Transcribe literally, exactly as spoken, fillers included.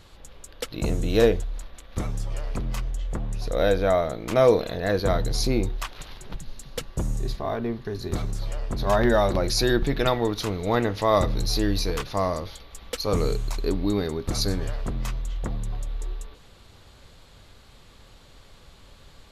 It's the N B A. So as y'all know, and as y'all can see, it's five different positions. So right here, I was like, Siri, pick a number between one and five, and Siri said five. So look, it, we went with the center.